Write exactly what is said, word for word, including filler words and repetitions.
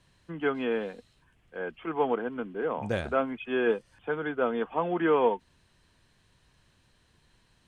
신경에 출범을 했는데요. 네. 그 당시에 새누리당의 황우력